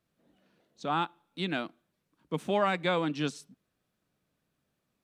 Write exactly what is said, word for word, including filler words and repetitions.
So I, you know, before I go and just